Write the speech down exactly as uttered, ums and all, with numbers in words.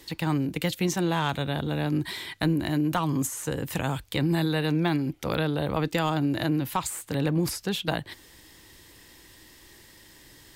Det, kan, det kanske finns en lärare eller en, en, en dansfröken eller en mentor eller vad vet jag, en, en faster eller moster sådär.